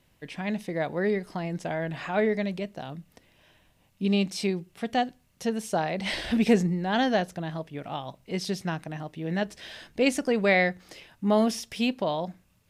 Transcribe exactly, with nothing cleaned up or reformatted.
You're trying to figure out where your clients are and how you're going to get them. You need to put that to the side because none of that's going to help you at all. It's just not going to help you. And that's basically where most people